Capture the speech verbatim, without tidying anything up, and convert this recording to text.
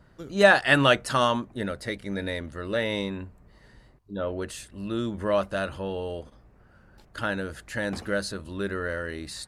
Yeah, and like Tom, you know, taking the name Verlaine, you know, which Lou brought that whole kind of transgressive literary